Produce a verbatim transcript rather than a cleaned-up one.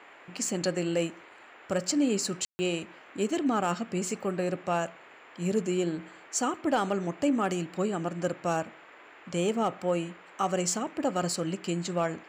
நோக்கி சென்றதில்லை. பிரச்சனையை சுற்றியே எதிர்மாறாக பேசிக்கொண்டு இருப்பார். இறுதியில் சாப்பிடாமல் மொட்டை மாடியில் போய் அமர்ந்திருப்பார். தேவா போய் அவரை சாப்பிட வர சொல்லி கெஞ்சுவாள்.